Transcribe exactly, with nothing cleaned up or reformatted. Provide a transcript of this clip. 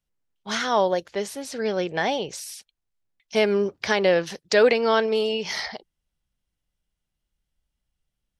Wow, like this is really nice. Him kind of doting on me.